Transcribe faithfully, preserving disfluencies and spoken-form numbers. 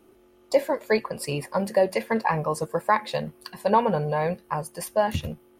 Different frequencies undergo different angles of refraction, a phenomenon known as dispersion.